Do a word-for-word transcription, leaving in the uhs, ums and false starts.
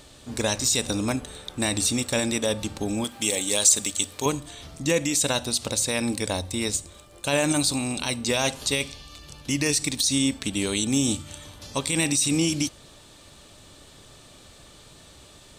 gratis ya teman-teman. Nah, di sini kalian tidak dipungut biaya sedikit pun, jadi seratus persen gratis. Kalian langsung aja cek di deskripsi video ini. Oke, nah di sini di